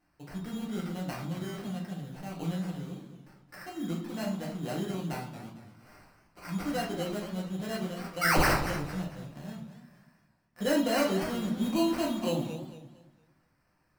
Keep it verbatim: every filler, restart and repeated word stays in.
기분이 좋으면 남녀를 생각하면서 오늘 하루 큰 루프 남자의 여유로운 마음으로 잠시라도 내 자신을 되돌아보는 습관을 가져보시면 어떨까요? 그런데요, 요즘 이천삼십